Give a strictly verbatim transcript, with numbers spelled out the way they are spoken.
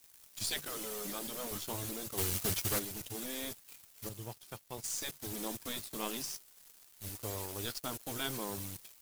Tu sais que le lendemain ou le surlendemain, quand, quand tu vas y retourner, tu vas devoir te faire penser pour une employée de Solaris. Donc euh, on va dire que c'est pas un problème. Euh,